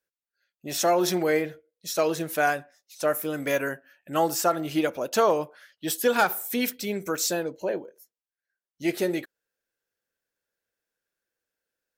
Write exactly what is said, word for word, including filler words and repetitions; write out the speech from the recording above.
You start losing weight, you start losing fat, you start feeling better, and all of a sudden you hit a plateau, you still have fifteen percent to play with. You can decrease